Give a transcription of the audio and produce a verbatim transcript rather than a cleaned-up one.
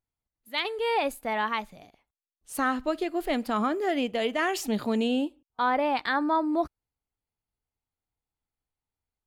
زنگ استراحته. صحبا که گفت امتحان داری، داری درس میخونی؟ آره اما مخ